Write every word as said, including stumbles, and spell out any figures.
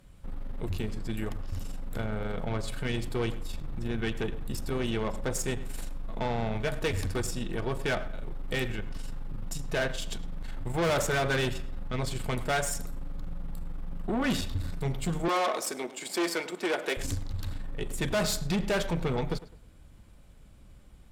Ok, c'était dur. Euh, on va supprimer l'historique. Delete by history. On va repasser en vertex cette fois-ci et refaire edge detached. Voilà, ça a l'air d'aller. Maintenant, si je prends une face. Oui. Donc tu le vois, c'est donc tu sélectionnes tous tes vertex. Et c'est pas détache component parce que